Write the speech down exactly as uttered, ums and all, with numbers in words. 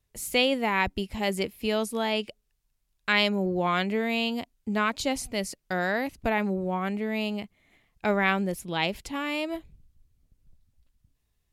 say that because it feels like I'm wandering not just this earth, but I'm wandering around this lifetime.